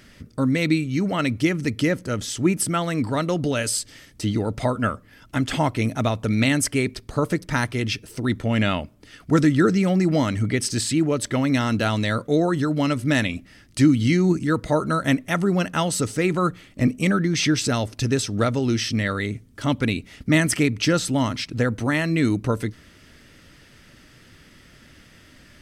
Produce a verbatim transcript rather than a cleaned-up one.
Or maybe you want to give the gift of sweet-smelling Grundle bliss to your partner. I'm talking about the Manscaped Perfect Package three point oh. Whether you're the only one who gets to see what's going on down there or you're one of many, do you, your partner, and everyone else a favor and introduce yourself to this revolutionary company. Manscaped just launched their brand new Perfect